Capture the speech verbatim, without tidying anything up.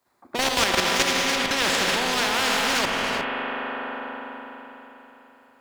Boy,